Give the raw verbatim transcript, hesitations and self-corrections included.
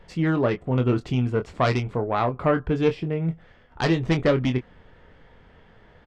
year, like one of those teams that's fighting for wild card positioning. I didn't think that would be the